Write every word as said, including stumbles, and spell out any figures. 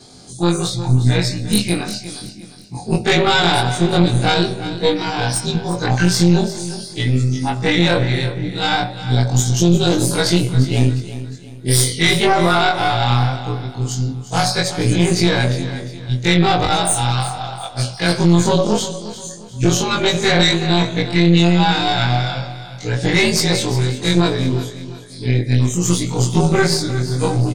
pueblos y comunidades indígenas. Un tema fundamental, un tema importantísimo en materia de la, la construcción de una democracia incluyente. Eh, ella va a, con, con su vasta experiencia y tema, va a, a platicar con nosotros. Yo solamente haré una pequeña referencia sobre el tema de los, de, de los usos y costumbres, desde luego